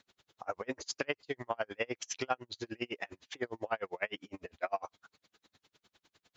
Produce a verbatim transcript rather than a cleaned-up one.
I went stretching my legs clumsily and feel my way in the dark.